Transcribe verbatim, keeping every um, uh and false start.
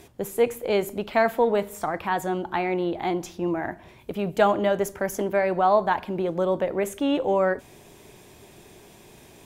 The sixth is be careful with sarcasm, irony, and humor. If you don't know this person very well, that can be a little bit risky, or